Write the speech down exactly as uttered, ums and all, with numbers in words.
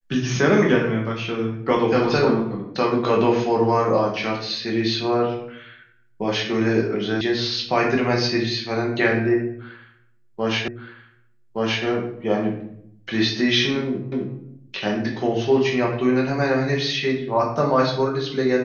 Bilgisayara mı gelmeye başladı God of Tabii War tabii. falan da? Tabii God of War var, Uncharted serisi var. Başka öyle özellikle Spider-Man serisi falan geldi. Başka yani PlayStation'ın kendi konsol için yaptığı oyunların hemen hemen hepsi şey. Hatta Miles Morales bile geldi.